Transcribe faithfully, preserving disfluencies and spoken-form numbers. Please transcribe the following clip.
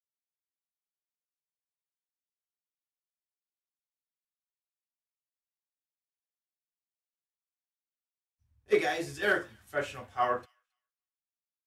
Hey guys, it's Eric, the Professional Power